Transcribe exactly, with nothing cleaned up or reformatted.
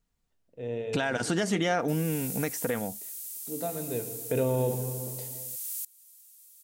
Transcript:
Claro, eso ya sería un, un extremo. Totalmente, pero